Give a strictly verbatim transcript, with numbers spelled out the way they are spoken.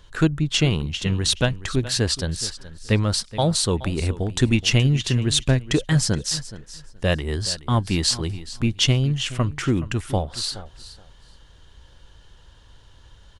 could be changed in respect to existence, they must also be able to be changed in respect to essence, that is, obviously, be changed from true to false.